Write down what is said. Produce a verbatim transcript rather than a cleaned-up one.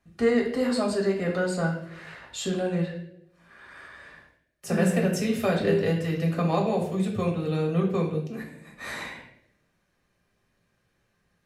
Det, det har sådan set ikke ændret sig synderligt. Så hvad skal der til for, at, at, at den kommer op over frysepunktet eller nulpunktet?